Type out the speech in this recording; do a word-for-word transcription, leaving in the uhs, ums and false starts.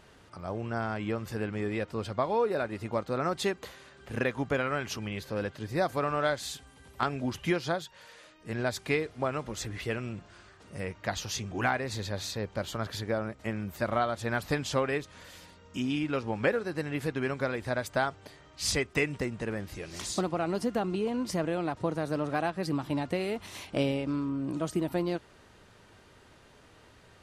A la una y once del mediodía todo se apagó y a las diez y cuarto de la noche recuperaron el suministro de electricidad. Fueron horas angustiosas en las que, bueno, pues se vivieron eh, casos singulares, esas eh, personas que se quedaron encerradas en ascensores, y los bomberos de Tenerife tuvieron que realizar hasta setenta intervenciones. Bueno, por la noche también se abrieron las puertas de los garajes, imagínate, eh, los cinefeños